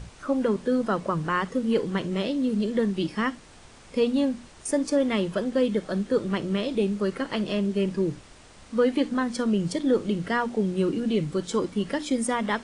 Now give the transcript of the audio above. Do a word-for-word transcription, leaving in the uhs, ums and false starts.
không đầu tư vào quảng bá thương hiệu mạnh mẽ như những đơn vị khác. Thế nhưng, sân chơi này vẫn gây được ấn tượng mạnh mẽ đến với các anh em game thủ. Với việc mang cho mình chất lượng đỉnh cao cùng nhiều ưu điểm vượt trội thì các chuyên gia đã